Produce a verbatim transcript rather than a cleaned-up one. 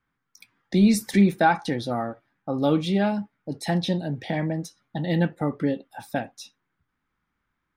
These three factors are alogia, attention impairment, and inappropriate affect.